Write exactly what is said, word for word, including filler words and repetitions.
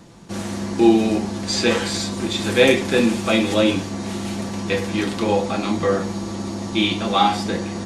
oh six, which is a very thin, fine line if you've got a number eight elastic.